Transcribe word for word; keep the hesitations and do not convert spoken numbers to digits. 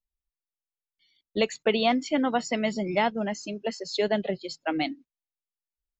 L'experiència no va ser més enllà d'una simple sessió d'enregistrament.